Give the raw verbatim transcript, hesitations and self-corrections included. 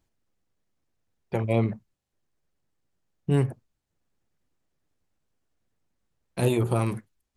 تمام. مم. ايوه فاهم.